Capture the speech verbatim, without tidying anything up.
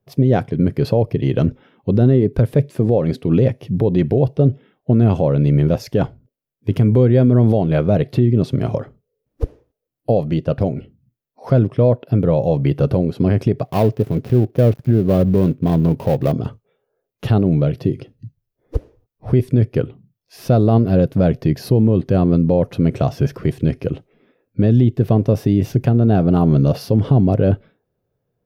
som är jäkligt mycket saker i den. Och den är ju perfekt förvaringsstorlek, både i båten och när jag har den i min väska. Vi kan börja med de vanliga verktygen som jag har. Avbitartång. Självklart en bra avbitartång som man kan klippa allt ifrån krokar, skruvar, buntband och kablar med. Kanonverktyg. Skiftnyckel. Sällan är ett verktyg så multianvändbart som en klassisk skiftnyckel. Med lite fantasi så kan den även användas som hammare,